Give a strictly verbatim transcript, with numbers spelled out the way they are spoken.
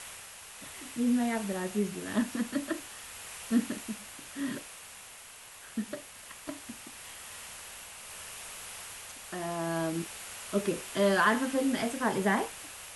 اسمها عبد العزيز بقى. آم، اوكي، آه، عارفه فيلم اسف على الازعاج؟